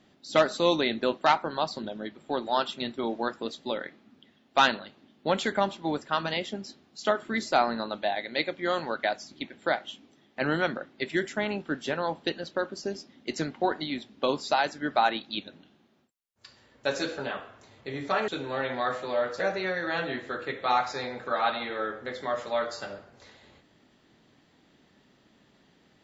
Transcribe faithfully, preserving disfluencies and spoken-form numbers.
Start slowly and build proper muscle memory before launching into a worthless flurry. Finally, once you're comfortable with combinations, start freestyling on the bag and make up your own workouts to keep it fresh. And remember, if you're training for general fitness purposes, it's important to use both sides of your body evenly. That's it for now. If you find interested in learning martial arts, check out the area around you for kickboxing, karate, or mixed martial arts center.